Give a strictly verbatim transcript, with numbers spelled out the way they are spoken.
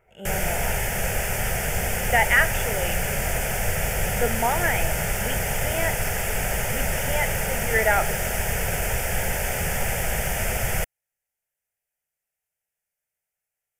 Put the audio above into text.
And that actually, the mind, we can't, we can't figure it out.